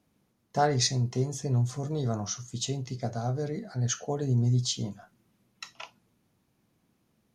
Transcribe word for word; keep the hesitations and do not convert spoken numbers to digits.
Tali sentenze non fornivano sufficienti cadaveri alle scuole di medicina.